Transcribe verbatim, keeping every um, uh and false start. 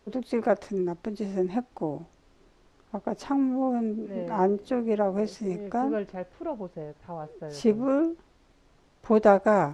도둑질 같은 나쁜 짓은 했고, 아까 창문 네. 안쪽이라고 했으니까 네, 그걸 잘 풀어보세요. 다 왔어요. 집을 보다가